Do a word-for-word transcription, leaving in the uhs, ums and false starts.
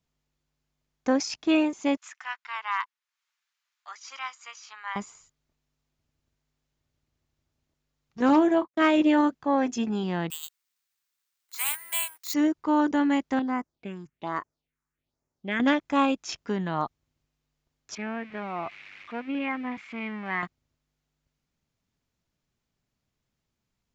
都市建設課からお知らせします。道路改良工事により全面通行止めとなっていたななかい地区の町道小檜山線は